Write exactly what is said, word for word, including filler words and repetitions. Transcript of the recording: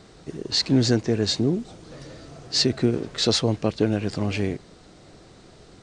Ce qui nous intéresse, nous, c'est que, que ce soit un partenaire étranger